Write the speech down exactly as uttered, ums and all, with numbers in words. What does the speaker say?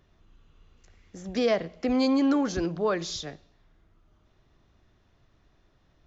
сбер ты мне не нужен больше